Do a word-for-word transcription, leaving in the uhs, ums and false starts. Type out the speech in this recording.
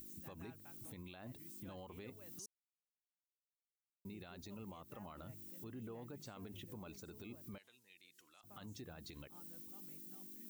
Republic, Finland, Norway എന്നീ രാജ്യങ്ങൾ മാത്രമാണ് ഒരു ലോക ചാമ്പ്യൻഷിപ്പ് മത്സരത്തിൽ മെഡൽ നേടിയിട്ടുള്ള അഞ്ച് രാജ്യങ്ങൾ.